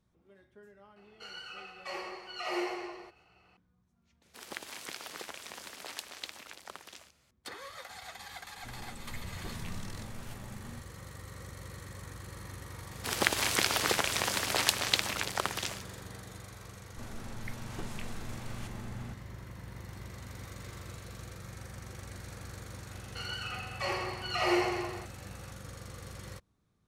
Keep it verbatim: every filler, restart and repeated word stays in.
We're going to turn it on here and say